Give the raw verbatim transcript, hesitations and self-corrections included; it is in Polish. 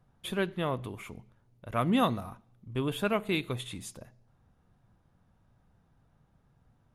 średnio o duszu. Ramiona były szerokie i kościste.